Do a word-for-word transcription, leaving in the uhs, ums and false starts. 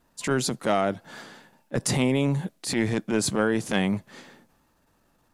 of God, attaining to this very thing,